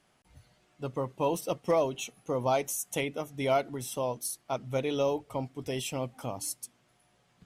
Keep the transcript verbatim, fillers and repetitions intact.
The proposed approach provides state-of-the-art results at very low computational cost.